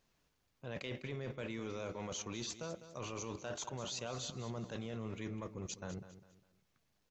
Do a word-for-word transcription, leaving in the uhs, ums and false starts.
En aquell primer període com a solista, els resultats comercials no mantenien un ritme constant.